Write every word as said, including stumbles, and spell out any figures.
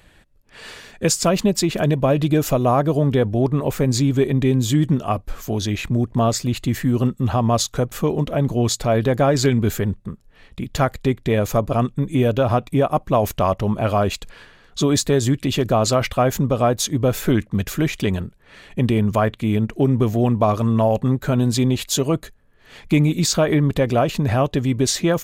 Es zeichnet sich eine baldige Verlagerung der Bodenoffensive in den Süden ab, wo sich mutmaßlich die führenden Hamas-Köpfe und ein Großteil der Geiseln befinden. Die Taktik der verbrannten Erde hat ihr Ablaufdatum erreicht. So ist der südliche Gazastreifen bereits überfüllt mit Flüchtlingen. In den weitgehend unbewohnbaren Norden können sie nicht zurück. Ginge Israel mit der gleichen Härte wie bisher